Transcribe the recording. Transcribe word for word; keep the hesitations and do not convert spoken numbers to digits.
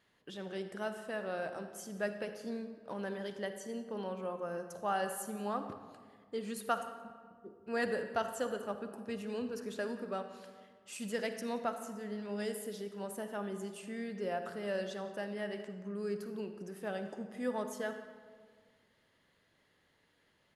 J'aimerais grave faire, heu, un petit backpacking en Amérique latine pendant genre, heu, trois à six mois et juste part ouais, de partir, d'être un peu coupée du monde parce que je t'avoue que, ben, je suis directement partie de l'île Maurice et j'ai commencé à faire mes études et après, heu, j'ai entamé avec le boulot et tout, donc de faire une coupure entière.